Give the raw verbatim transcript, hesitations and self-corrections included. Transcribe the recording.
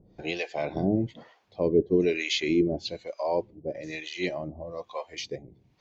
تغییر فرهنگ تا به طور ریشه‌ای مصرف آب و انرژی آنها را کاهش دهیم.